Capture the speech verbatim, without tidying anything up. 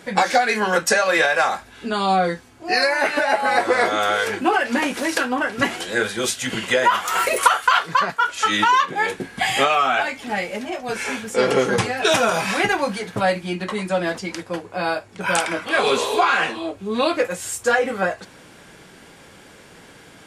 I can't even retaliate, huh? No. Yeah. No. Not at me, please don't, not at me. It was your stupid game. Jeez, man. Alright. Okay, and that was Super Simple Trivia. Whether we'll get to play it again depends on our technical uh, department. That was fun! Look at the state of it.